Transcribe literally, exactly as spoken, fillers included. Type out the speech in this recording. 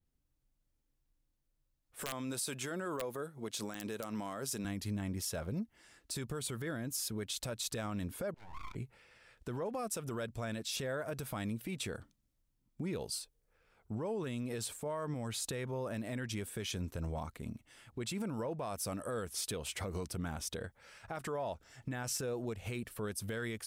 From the Sojourner rover, which landed on Mars in nineteen ninety-seven, to Perseverance, which touched down in February, the robots of the Red Planet share a defining feature: wheels. Rolling is far more stable and energy efficient than walking, which even robots on Earth still struggle to master. After all, NASA would hate for its very expensive